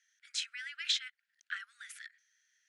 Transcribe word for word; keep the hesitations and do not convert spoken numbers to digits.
And you really wish it, I will listen.